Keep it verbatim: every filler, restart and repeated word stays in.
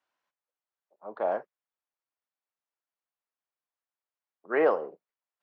Okay. Really?